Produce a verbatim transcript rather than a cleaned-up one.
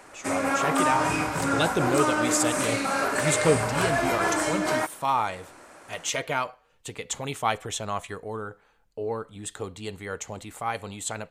Check it out. Let them know that we sent you. Use code D N V R twenty-five at checkout to get twenty-five percent off your order, or use code D N V R twenty-five when you sign up